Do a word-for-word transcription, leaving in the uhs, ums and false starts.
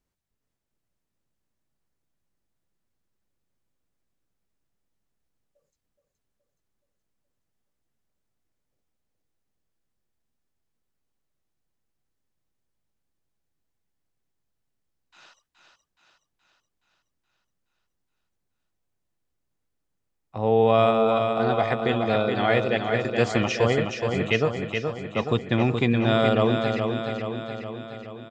هو انا بحب ال- نوعيه الاكلات الدسمه شويه من كده. فكنت ممكن آه، لو انت